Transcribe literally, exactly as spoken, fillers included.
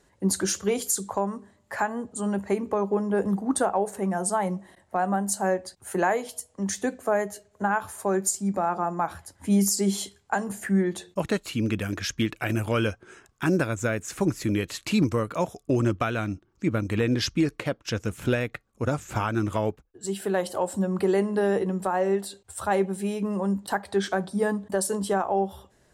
ins Gespräch zu kommen, kann so eine Paintball-Runde ein guter Aufhänger sein, weil man es halt vielleicht ein Stück weit nachvollziehbarer macht, wie es sich anfühlt. Auch der Teamgedanke spielt eine Rolle. Andererseits funktioniert Teamwork auch ohne Ballern, wie beim Geländespiel Capture the Flag oder Fahnenraub. Sich vielleicht auf einem Gelände, in einem Wald frei bewegen und taktisch agieren, das sind ja auch